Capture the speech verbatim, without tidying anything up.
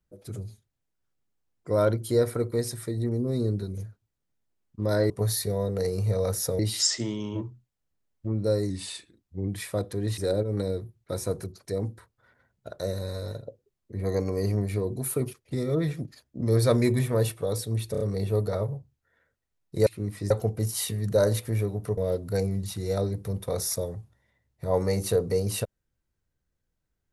Outro. Claro que a frequência foi diminuindo, né? Mas proporciona em relação Sim, um das, um dos fatores zero, né? Passar tanto tempo é, jogando o mesmo jogo foi porque os meus amigos mais próximos também jogavam. E acho que fiz a competitividade que o jogo propõe, ganho de elo e pontuação. Realmente é bem chato.